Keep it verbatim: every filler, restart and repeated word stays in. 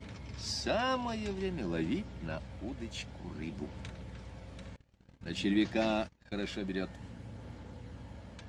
Самое время ловить на удочку рыбу. На червяка хорошо берет.